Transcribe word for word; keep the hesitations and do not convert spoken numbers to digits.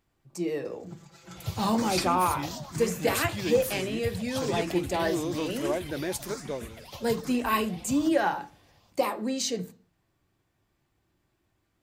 do. Oh my God. Does that hit any of you like it does me? Like the idea that we should